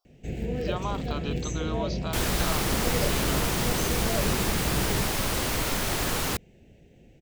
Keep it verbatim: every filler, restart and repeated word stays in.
Zia Marta ha detto che devo stare in casa.